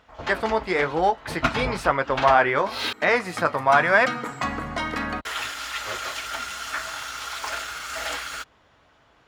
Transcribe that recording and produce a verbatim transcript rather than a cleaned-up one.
Σκέφτομαι ότι εγώ ξεκίνησα με το Mario, έζησα το Mario, ε...